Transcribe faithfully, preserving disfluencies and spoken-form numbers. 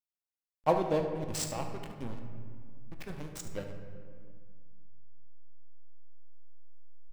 I would love for you to stop what you're doing, put your hands together.